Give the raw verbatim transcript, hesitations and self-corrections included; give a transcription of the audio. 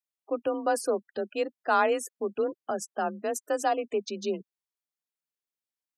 कुटुंब सोंपतकीर काळीज फुटून अस्ताव्यस्त जाली तेची जीण.